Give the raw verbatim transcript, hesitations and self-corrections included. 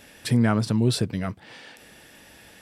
ting nærmest af modsætninger.